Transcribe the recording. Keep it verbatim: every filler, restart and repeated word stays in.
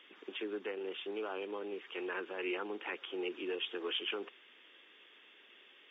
این چیز دلنشینی برای ما نیست که نظریه‌مون تکینگی داشته باشه، چون